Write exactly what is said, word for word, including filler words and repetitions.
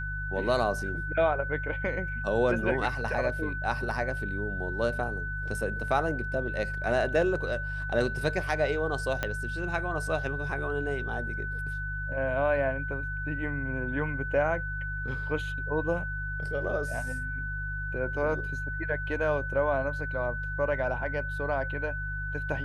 والله العظيم. لا على فكرة. هو شكلك النوم احلى بتمشي حاجه على في طول. احلى حاجه في اليوم، والله فعلا. انت س... انت فعلا جبتها من الاخر. انا ده اللي ك... انا كنت فاكر حاجه ايه وانا صاحي، بس مش لازم حاجه وانا صاحي، ممكن حاجه وانا نايم عادي جدا. اه آه، يعني انت بس تيجي من اليوم بتاعك، تخش الأوضة، يعني خلاص. ت- تقعد في سريرك كده وتروق على نفسك، لو هتتفرج على حاجة بسرعة كده، تفتح